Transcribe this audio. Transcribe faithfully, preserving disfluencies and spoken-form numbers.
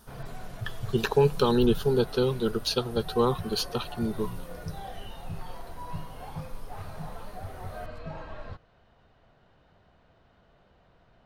Il compte parmi les fondateurs de l'observatoire de Starkenburg.